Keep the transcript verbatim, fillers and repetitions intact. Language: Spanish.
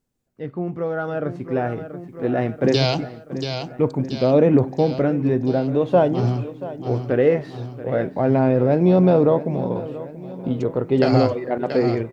Es como un programa de reciclaje de las empresas. Ya, ya, Los computadores los compran, les duran dos años ajá, o tres. O el- o la verdad, el mío me ha durado como dos. Y yo creo que ya me lo ajá, voy a ir a ajá. pedir.